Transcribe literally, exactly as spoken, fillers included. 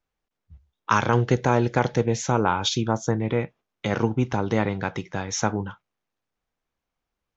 Arraunketa elkarte bezala hasi bazen ere, errugbi taldearengatik da ezaguna.